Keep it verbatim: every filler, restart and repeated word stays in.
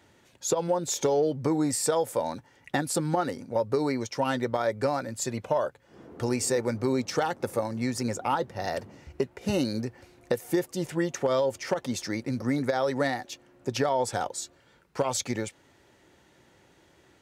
Someone stole Bowie's cell phone and some money while Bowie was trying to buy a gun in City Park. Police say when Bowie tracked the phone using his iPad, it pinged at fifty-three twelve Truckee Street in Green Valley Ranch, the Giles house. Prosecutors